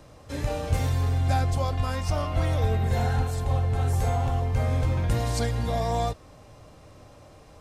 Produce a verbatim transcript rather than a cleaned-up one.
That's what my song will be. That's what my song will be. Sing God.